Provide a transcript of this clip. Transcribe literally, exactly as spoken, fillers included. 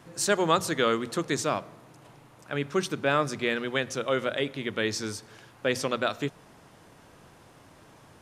Several months ago, we took this up, and we pushed the bounds again, and we went to over eight gigabases based on about fifty.